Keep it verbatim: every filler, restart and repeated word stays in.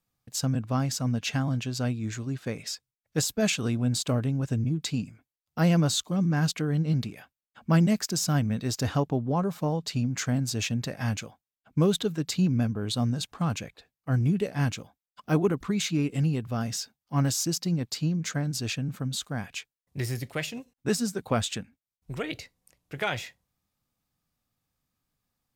some advice on the challenges I usually face, especially when starting with a new team. I am a Scrum Master in India. My next assignment is to help a waterfall team transition to Agile. Most of the team members on this project are new to Agile. I would appreciate any advice on assisting a team transition from scratch. This is the question? This is the question. Great. Prakash,